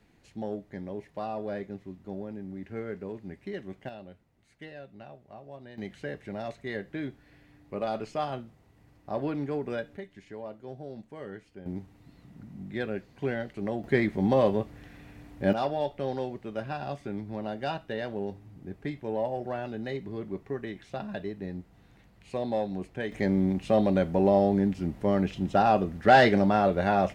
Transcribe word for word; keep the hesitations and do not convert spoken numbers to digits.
smoke and those fire wagons was going, and we'd heard those, and the kids was kind of scared, and I, I wasn't any exception. I was scared too, but I decided I wouldn't go to that picture show. I'd go home first and get a clearance and okay from Mother. And I walked on over to the house, and when I got there, well, the people all around the neighborhood were pretty excited, and some of them was taking some of their belongings and furnishings out of, dragging them out of the house